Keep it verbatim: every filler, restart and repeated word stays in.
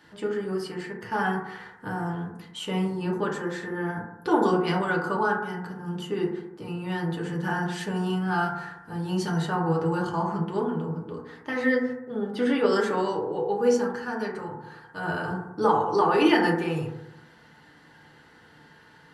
就是尤其是看，嗯，悬疑或者是动作片或者科幻片，可能去电影院就是它声音啊，呃，音响效果都会好很多很多很多。但是，嗯，就是有的时候我我会想看那种呃老老一点的电影。